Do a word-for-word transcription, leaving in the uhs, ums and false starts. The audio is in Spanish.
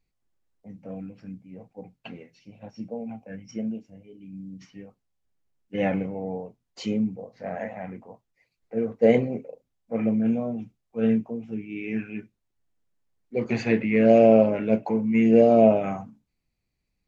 en todos los sentidos, porque si es así como me está diciendo, ese es el inicio de algo chimbo, o sea, es algo. Pero ustedes por lo menos pueden conseguir lo que sería la comida